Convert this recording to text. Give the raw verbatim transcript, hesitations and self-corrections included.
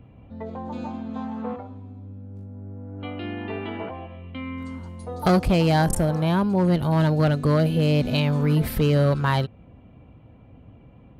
Okay, y'all, so now moving on, I'm going to go ahead and refill my